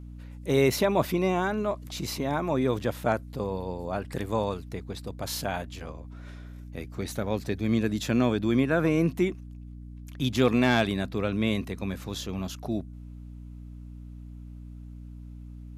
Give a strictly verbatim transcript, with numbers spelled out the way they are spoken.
E siamo a fine anno, ci siamo, io ho già fatto altre volte questo passaggio, e questa volta è duemiladiciannove duemilaventi, i giornali naturalmente come fosse uno scoop